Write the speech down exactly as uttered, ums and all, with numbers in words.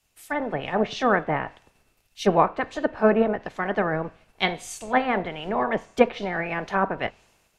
friendly. I was sure of that. She walked up to the podium at the front of the room and slammed an enormous dictionary on top of it.